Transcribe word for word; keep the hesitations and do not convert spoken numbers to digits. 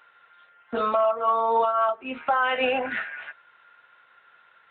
Tomorrow I'll be fighting